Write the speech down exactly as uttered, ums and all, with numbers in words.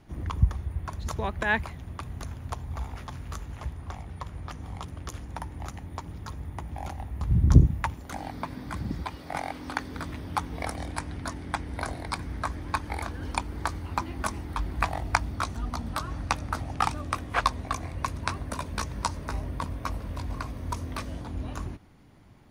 Just walk back.